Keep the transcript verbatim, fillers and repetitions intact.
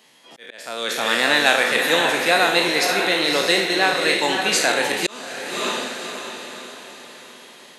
He estado esta mañana en la recepción oficial a Meryl Streep en el Hotel de la Reconquista. Recepción